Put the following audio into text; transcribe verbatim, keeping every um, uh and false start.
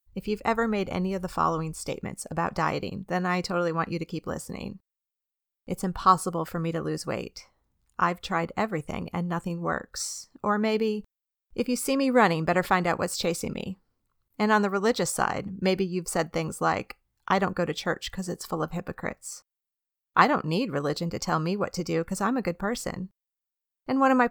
If you've ever made any of the following statements about dieting, then I totally want you to keep listening. It's impossible for me to lose weight. I've tried everything and nothing works. Or maybe, if you see me running, better find out what's chasing me. And on the religious side, maybe you've said things like, I don't go to church because it's full of hypocrites. I don't need religion to tell me what to do because I'm a good person. And one of my